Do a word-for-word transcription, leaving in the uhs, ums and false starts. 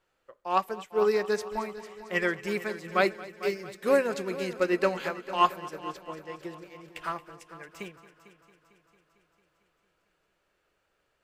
offense really at this point, and their defense might it's good enough to win games, but they don't have an offense at this point that gives me any confidence in their team.